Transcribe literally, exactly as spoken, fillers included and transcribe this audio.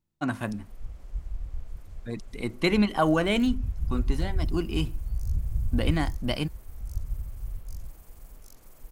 انا فنان. الترم الاولاني كنت زي ما تقول ايه، بقينا بقينا